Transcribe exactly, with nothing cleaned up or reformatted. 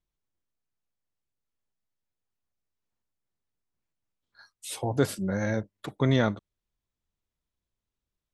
そうですね。特にあの、